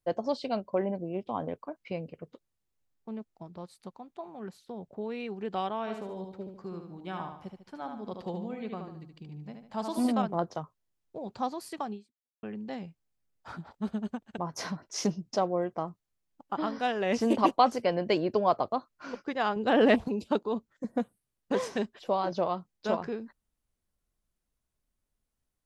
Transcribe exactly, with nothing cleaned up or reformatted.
네다섯 시간 걸리는 거 일도 아닐걸? 비행기로도? 그러니까 나 진짜 깜짝 놀랐어. 거의 우리나라에서 동, 그 뭐냐 베트남보다 더 멀리 가는 느낌인데? 다섯 응, 시간, 맞아. 어, 다섯 시간 이십 분 걸린대. 맞아. 진짜 멀다. 아, 안 갈래. 진 다 빠지겠는데, 이동하다가? 어, 그냥 안 갈래. 안 가고. 좋아, 좋아, 나 좋아. 그